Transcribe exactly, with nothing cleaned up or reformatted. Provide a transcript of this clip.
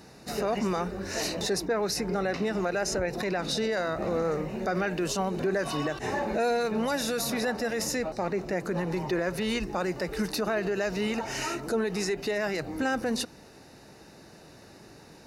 Forme. J'espère aussi que dans l'avenir, voilà, ça va être élargi à euh, pas mal de gens de la ville. Euh, moi, je suis intéressée par l'état économique de la ville, par l'état culturel de la ville. Comme le disait Pierre, il y a plein, plein de choses.